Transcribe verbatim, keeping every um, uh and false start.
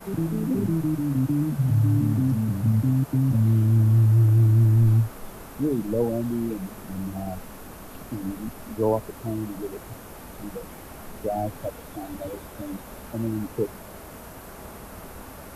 Really low on me, and, and uh, you know, go off the plane and get it to the drive type of time, that was thing. And then you put